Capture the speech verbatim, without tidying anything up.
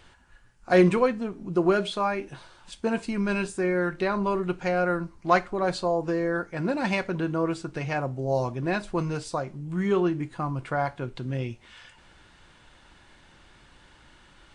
I enjoyed the, the website, spent a few minutes there, downloaded the pattern, liked what I saw there, and then I happened to notice that they had a blog, and that's when this site really became attractive to me.